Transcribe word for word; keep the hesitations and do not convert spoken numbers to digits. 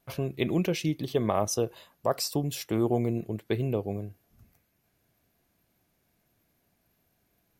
in unterschiedlichem Maße Wachstumsstörungen und Behinderungen.